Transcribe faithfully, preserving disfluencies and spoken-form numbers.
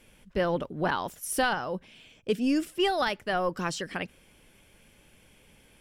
build wealth. So if you feel like, though, gosh, you're kind of